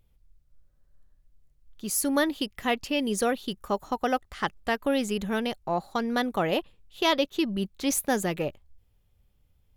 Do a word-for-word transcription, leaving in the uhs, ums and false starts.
কিছুমান শিক্ষাৰ্থীয়ে নিজৰ শিক্ষকসকলক ঠাট্টা কৰি যি ধৰণে অসন্মান কৰে সেয়া দেখি বিতৃষ্ণা জাগে।